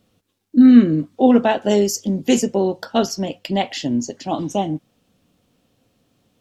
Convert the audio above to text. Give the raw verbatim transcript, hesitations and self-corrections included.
Mm, all about those invisible cosmic connections that transcend.